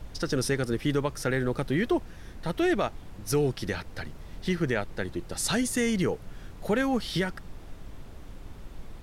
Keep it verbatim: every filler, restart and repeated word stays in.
私たちの生活にフィードバックされるのかというと、例えば臓器であったり皮膚であったりといった再生医療、これを飛躍